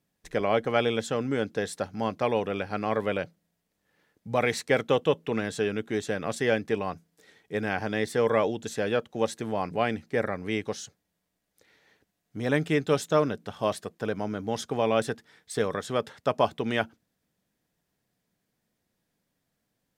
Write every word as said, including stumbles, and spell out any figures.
Pitkällä aikavälillä se on myönteistä maan taloudelle, hän arvelee. Baris kertoo tottuneensa jo nykyiseen asiaintilaan. Enää hän ei seuraa uutisia jatkuvasti, vaan vain kerran viikossa. Mielenkiintoista on, että haastattelemamme moskovalaiset seurasivat tapahtumia